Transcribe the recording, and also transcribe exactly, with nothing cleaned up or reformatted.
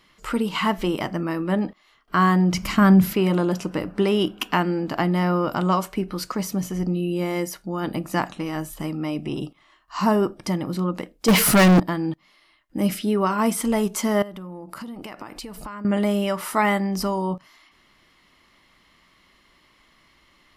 pretty heavy at the moment and can feel a little bit bleak. And I know a lot of people's Christmases and New Year's weren't exactly as they maybe hoped, and it was all a bit different. And if you were isolated or couldn't get back to your family or friends, or